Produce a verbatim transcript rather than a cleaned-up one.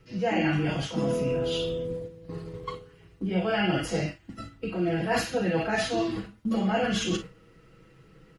Ya eran viejos conocidos. Llegó la noche y con el rastro del ocaso tomaron su...